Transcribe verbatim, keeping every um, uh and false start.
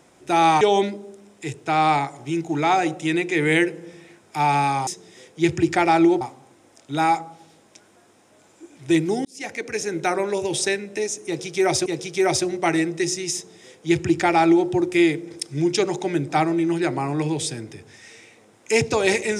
Esta acción está vinculada y tiene que ver a, y explicar algo. Las denuncias que presentaron los docentes, y aquí quiero hacer, y aquí quiero hacer un paréntesis y explicar algo porque muchos nos comentaron y nos llamaron los docentes. Esto es en